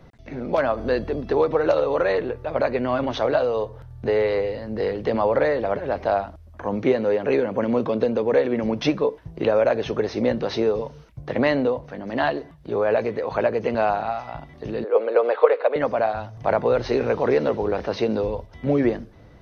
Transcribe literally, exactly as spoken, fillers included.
Bueno, te, te voy por el lado de Borré. La verdad que no hemos hablado de, del tema Borré. La verdad que la está rompiendo ahí en River. Me pone muy contento por él. Vino muy chico y la verdad que su crecimiento ha sido tremendo, fenomenal. Y ojalá que, ojalá que tenga los, los mejores caminos para, para poder seguir recorriendo, porque lo está haciendo muy bien.